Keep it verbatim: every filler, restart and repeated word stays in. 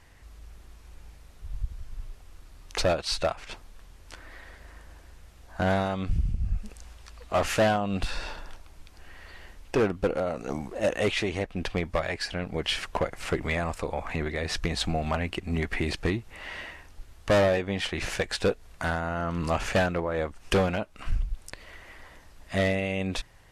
So it's stuffed. Um, I found did a bit. Uh, it actually happened to me by accident, which quite freaked me out. I thought, oh, here we go, spend some more money, get a new P S P. But I eventually fixed it. Um, I found a way of doing it, and